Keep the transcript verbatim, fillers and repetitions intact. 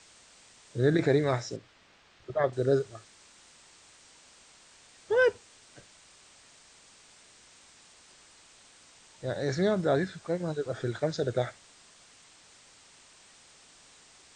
نيللي كريم احسن. محمود عبد الرازق احسن. What؟ يعني ياسمين عبد العزيز في القايمة هتبقى في الخمسة اللي تحت.